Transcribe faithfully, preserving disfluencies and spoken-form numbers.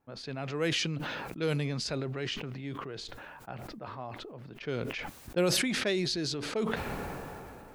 Immersed in adoration, learning and celebration of the Eucharist at the heart of the Church. There are three phases of folk